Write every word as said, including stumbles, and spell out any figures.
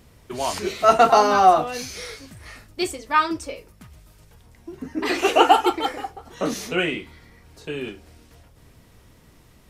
One. Oh, one. This is round two. Three, two.